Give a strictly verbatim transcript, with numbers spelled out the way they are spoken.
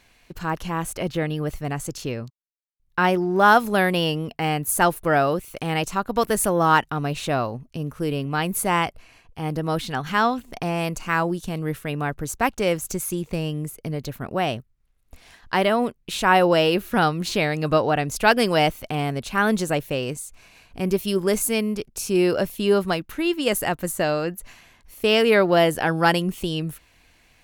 podcast, A Journey with Vanessa Chiu. I love learning and self-growth, and I talk about this a lot on my show, including mindset and emotional health and how we can reframe our perspectives to see things in a different way. I don't shy away from sharing about what I'm struggling with and the challenges I face. And if you listened to a few of my previous episodes, failure was a running theme.